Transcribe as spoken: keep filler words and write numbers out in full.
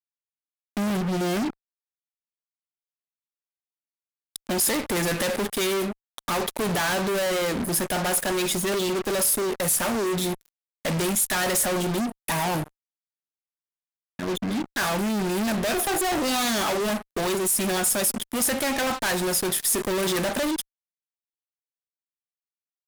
Uhum. Com certeza, até porque autocuidado é você tá basicamente zelando pela sua é saúde, é bem-estar, é saúde mental. Saúde mental, menina, bora fazer alguma, alguma coisa assim em relação a isso. Tipo, você tem aquela página sua de psicologia, dá pra gente